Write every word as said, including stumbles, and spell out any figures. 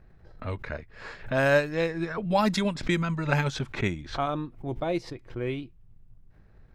Okay. Uh, why do you want to be a member of the House of Keys? Um, well, basically,